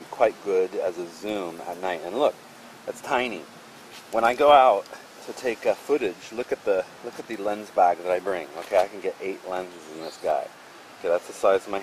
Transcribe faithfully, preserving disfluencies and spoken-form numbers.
quite good as a zoom at night. And look, that's tiny. When I go out to take uh, footage, look at the look at the lens bag that I bring. Okay, I can get eight lenses in this guy. Okay, that's the size of my